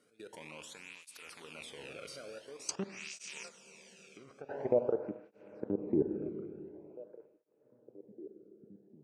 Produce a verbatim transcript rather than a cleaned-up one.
ya conocen nuestras buenas obras.